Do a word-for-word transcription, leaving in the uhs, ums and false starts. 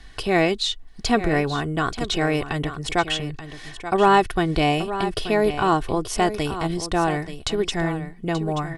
Carriage, a temporary one, not the chariot under construction, arrived one day and carried off old Sedley and his daughter to return no more.